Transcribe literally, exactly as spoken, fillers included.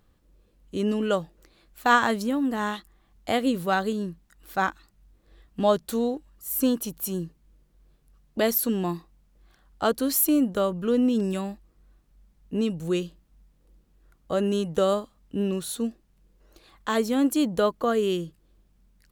E nous lo fa avion ga air Ivoirien fa motu sin titi kpesumo otu sin do blu ninyon ni bue oni do nusu avion di doko e